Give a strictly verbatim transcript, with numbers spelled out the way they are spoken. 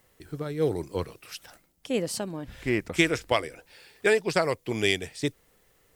Hyvää joulun odotusta. Kiitos samoin. Kiitos. Kiitos paljon. Ja niin kuin sanottu, niin sitten